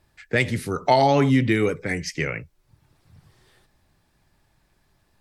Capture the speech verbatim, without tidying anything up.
Thank you for all you do at Thanksgiving.